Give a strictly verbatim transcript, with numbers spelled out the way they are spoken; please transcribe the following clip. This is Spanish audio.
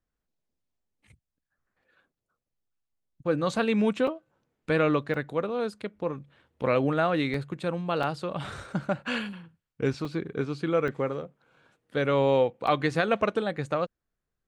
Pues no salí mucho, pero lo que recuerdo es que por, por algún lado llegué a escuchar un balazo. Eso sí, eso sí lo recuerdo. Pero aunque sea en la parte en la que estaba.